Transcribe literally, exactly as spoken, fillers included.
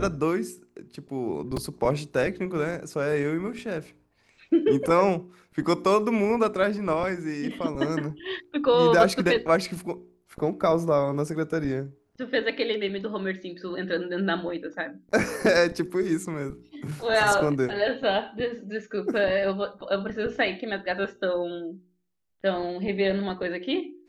dois, tipo, do suporte técnico, né? Só é eu e meu chefe. Então, ficou todo mundo atrás de nós e falando. Ficou, e acho que, fez... acho que ficou, ficou um caos lá na secretaria. Tu fez aquele meme do Homer Simpson entrando dentro da moita, sabe? É, tipo isso mesmo. Well, olha só, des desculpa, eu, vou, eu preciso sair que minhas gatas estão estão revirando uma coisa aqui.